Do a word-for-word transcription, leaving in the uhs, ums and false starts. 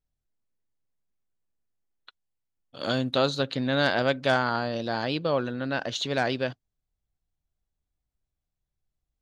آه، انت قصدك ان انا ارجع لعيبة ولا ان انا اشتري لعيبة؟